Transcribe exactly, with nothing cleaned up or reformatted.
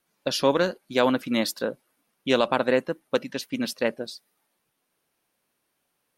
A sobre hi ha una finestra i a la part dreta petites finestretes.